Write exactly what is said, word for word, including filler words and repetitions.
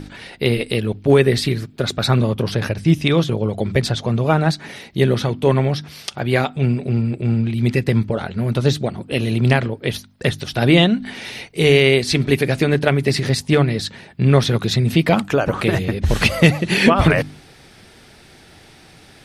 eh, eh, lo puedes ir traspasando a otros ejercicios, luego lo compensas cuando ganas, y en los autónomos había un, un, un límite temporal, ¿no? Entonces, bueno, el eliminarlo, es, esto está bien. Eh, simplificación de trámites y gestiones, no sé lo que significa. Claro. Porque... porque, wow, porque